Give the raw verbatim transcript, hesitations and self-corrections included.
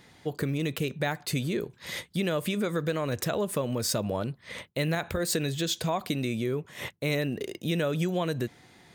will communicate back to you. You know, if you've ever been on a telephone with someone and that person is just talking to you and, you know, you wanted to